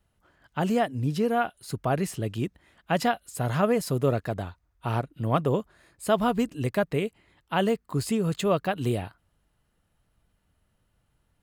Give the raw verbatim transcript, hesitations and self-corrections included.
ᱟᱞᱮᱭᱟᱜ ᱱᱤᱡᱮᱨᱟᱜ ᱥᱩᱯᱟᱨᱤᱥ ᱞᱟᱹᱜᱤᱫ ᱟᱡᱟᱜ ᱥᱟᱨᱦᱟᱣᱮ ᱥᱚᱫᱚᱨ ᱟᱠᱟᱫᱟ ᱟᱨ ᱱᱚᱶᱟ ᱫᱚ ᱥᱟᱵᱷᱟᱵᱤᱠ ᱞᱮᱠᱟᱛᱮ ᱟᱞᱮ ᱠᱩᱥᱤ ᱦᱚᱪᱚ ᱟᱠᱟᱫ ᱞᱮᱭᱟ ᱾